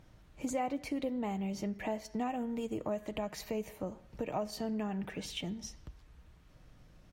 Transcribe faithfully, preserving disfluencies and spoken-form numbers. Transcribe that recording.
His attitude and manners impressed not only the Orthodox faithful, but also non-Christians.